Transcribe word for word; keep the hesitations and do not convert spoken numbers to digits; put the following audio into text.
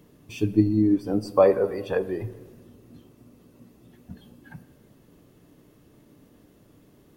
should be used in spite of H I V.